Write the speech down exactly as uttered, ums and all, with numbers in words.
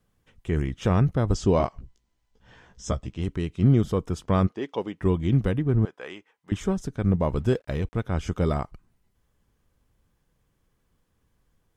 කෙරිචාන් පැවසුවා. සති කිහිපයකින් New south Wales ප්‍රාන්තයේ Covid රෝගීන් වැඩි වනු ඇතැයි විශ්වාස කරන බවද ඇය ප්‍රකාශ කළා.